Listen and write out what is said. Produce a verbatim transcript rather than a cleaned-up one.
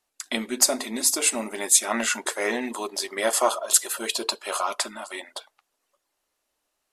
In byzantinischen und venezianischen Quellen wurden sie mehrfach als gefürchtete Piraten erwähnt.